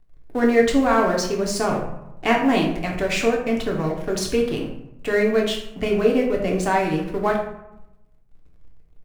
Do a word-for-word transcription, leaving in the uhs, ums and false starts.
For near two hours he was so. At length, after a short interval from speaking, during which they waited with anxiety for what